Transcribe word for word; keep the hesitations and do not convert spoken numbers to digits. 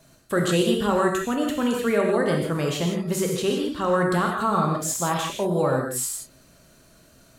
For J D Power twenty twenty-three award information, visit j d power dot com slash awards.